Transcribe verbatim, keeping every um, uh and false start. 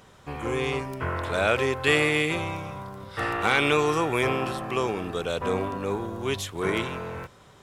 Green, cloudy day. I know the wind is blowing, but I don't know which way.